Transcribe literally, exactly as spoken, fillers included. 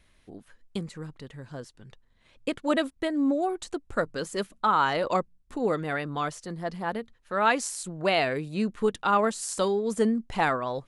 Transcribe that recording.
interrupted her husband. "It would have been more to the purpose if I or poor Mary Marston had had it, for I swear you put our souls in peril."